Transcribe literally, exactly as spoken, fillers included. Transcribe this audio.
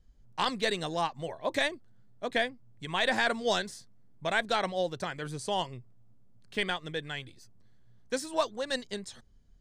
I'm getting a lot more. Okay, okay. You might have had them once, but I've got them all the time. There's a song came out in the mid nineties. This is what women inter